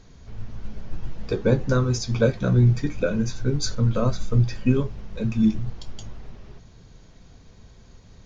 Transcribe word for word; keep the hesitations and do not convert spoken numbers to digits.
Der Bandname ist dem gleichnamigen Titel eines Films von Lars von Trier entliehen.